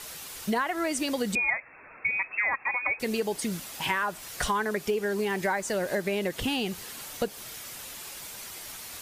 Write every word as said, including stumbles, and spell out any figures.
Not everybody's being able to do going to be able to have Connor McDavid or Leon Draisaitl or Evander Kane, but